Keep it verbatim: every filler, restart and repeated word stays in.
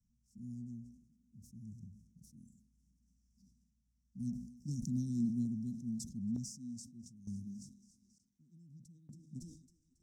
Father, the Father, the Father. Young Canelli wrote a book once called Messy Spiritualities.